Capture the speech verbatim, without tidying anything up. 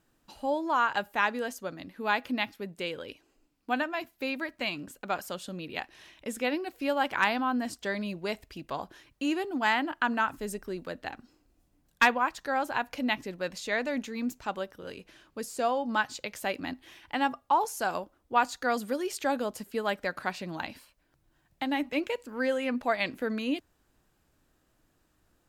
A whole lot of fabulous women who I connect with daily. One of my favorite things about social media is getting to feel like I am on this journey with people, even when I'm not physically with them. I watch girls I've connected with share their dreams publicly with so much excitement, and I've also watched girls really struggle to feel like they're crushing life. And I think it's really important for me